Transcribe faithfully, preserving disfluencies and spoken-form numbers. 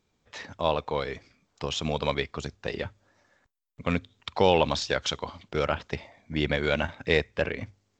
alkoi tuossa muutama viikko sitten ja onko nyt kolmas jakso, kun pyörähti viime yönä eetteriin.